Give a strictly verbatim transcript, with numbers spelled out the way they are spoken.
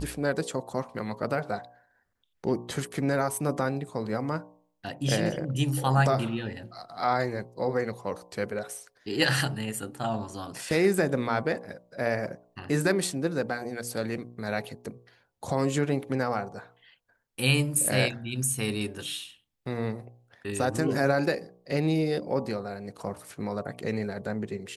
filmlerde çok korkmuyorum o kadar da. Bu Türk filmleri aslında dandik oluyor ama Ya, işin e, için din o falan da giriyor ya. aynen o beni korkutuyor biraz. Ya neyse tamam o zaman. Şey izledim abi. E, Heh. izlemişsindir de ben yine söyleyeyim merak ettim. Conjuring mi ne vardı? En E, sevdiğim seridir. hmm. Ee, Zaten bu herhalde en iyi o diyorlar hani korku filmi olarak en iyilerden biriymiş.